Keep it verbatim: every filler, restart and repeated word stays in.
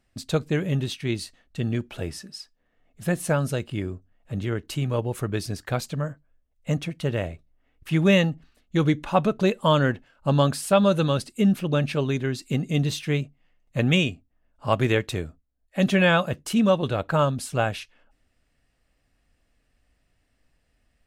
took their industries to new places. If that sounds like you and you're a T-Mobile for Business customer, enter today. If you win, you'll be publicly honored amongst some of the most influential leaders in industry. And me, I'll be there too. Enter now at T Mobile dot com slash